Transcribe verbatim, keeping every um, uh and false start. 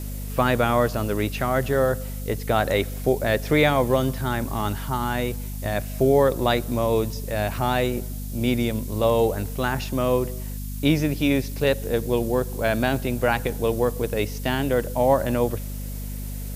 five hours on the recharger. It's got a, four, a three hour runtime on high, uh, four light modes, uh, high, medium, low, and flash mode. Easy to use clip. It will work, uh, mounting bracket will work with a standard or an over